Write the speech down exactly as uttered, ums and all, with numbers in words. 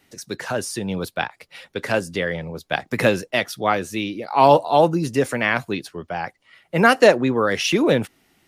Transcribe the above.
because Suni was back, because Darian was back, because X, Y, Z, all, all these different athletes were back. And not that we were a shoo-in